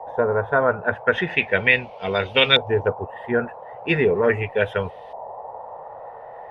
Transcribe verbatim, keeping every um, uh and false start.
s'adreçaven específicament a les dones des de posicions ideològiques enfocades.